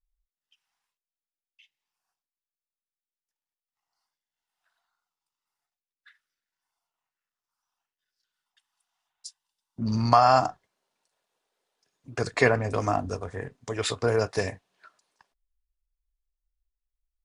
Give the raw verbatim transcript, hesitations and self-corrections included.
Ma perché la mia domanda? Perché voglio sapere da te.